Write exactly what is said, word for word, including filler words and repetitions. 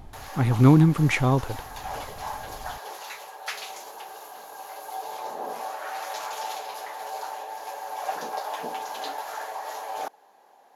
I have known him from childhood.